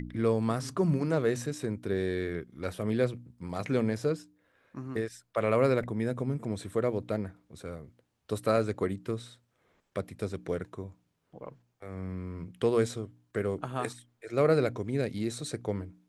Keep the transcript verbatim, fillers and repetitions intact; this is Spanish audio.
Lo más común a veces entre las familias más leonesas Ujú. es para la hora de la comida comen como si fuera botana, o sea, tostadas de cueritos, patitas de puerco, Wow. mm, todo eso, pero Ajá. es, es la hora de la comida y eso se comen.